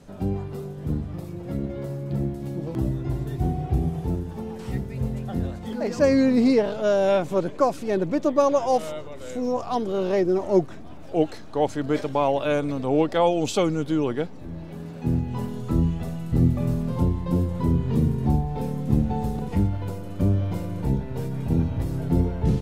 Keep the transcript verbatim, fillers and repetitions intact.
Zijn jullie hier uh, voor de koffie en de bitterballen of voor andere redenen ook? Ook koffie, bitterbal en de horeca ondersteunen natuurlijk. Hè.